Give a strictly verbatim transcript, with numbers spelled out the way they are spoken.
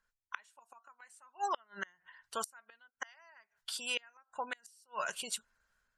as fofocas vai só rolando, né? Tô sabendo até que ela começou, que tipo,